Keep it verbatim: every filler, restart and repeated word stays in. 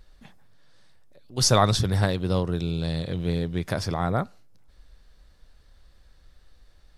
وصل على نصف النهائي بدور بكأس العالم.